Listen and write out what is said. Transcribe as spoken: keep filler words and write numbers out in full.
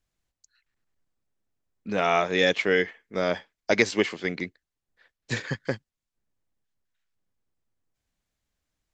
Nah, yeah, true. No, I guess it's wishful thinking.